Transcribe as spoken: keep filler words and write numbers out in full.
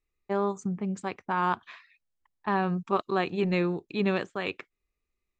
and things like that. Um, but like, you know, you know, it's like